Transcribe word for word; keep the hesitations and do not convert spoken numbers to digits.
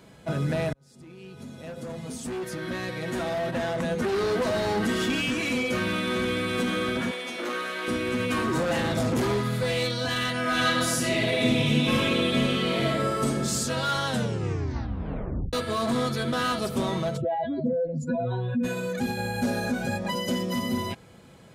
And Manistee, and from the streets of Mackinac down in Milwaukee. We'll have a blue freight line around the city. Son, a couple hundred miles from my travel.